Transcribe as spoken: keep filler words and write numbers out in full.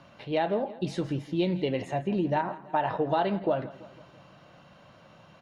y suficiente versatilidad para jugar en cualquier